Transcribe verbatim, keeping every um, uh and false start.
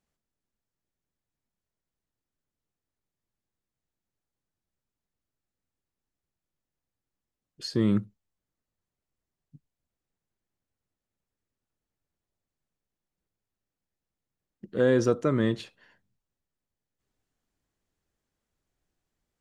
Sim. É, exatamente.